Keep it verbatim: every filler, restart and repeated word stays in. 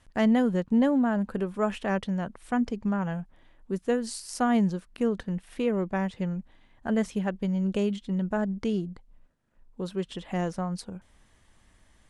I know that no man could have rushed out in that frantic manner, with those signs of guilt and fear about him, unless he had been engaged in a bad deed," was Richard Hare's answer.